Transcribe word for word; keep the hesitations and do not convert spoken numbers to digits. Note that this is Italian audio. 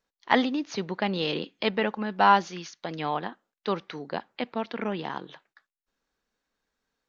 All'inizio i bucanieri ebbero come basi Hispaniola, Tortuga e Port Royal.